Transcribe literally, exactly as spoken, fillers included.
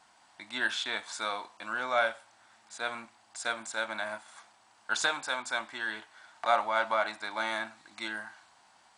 the gear shifts. So in real life, seven seventy-seven F or seven seventy-seven period, a lot of wide bodies, they land, the gear